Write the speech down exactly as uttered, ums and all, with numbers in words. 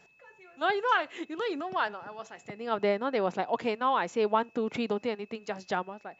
no you know I you know you know what or not I was like standing up there you know they was like okay now I say one two three don't think anything just jump I was like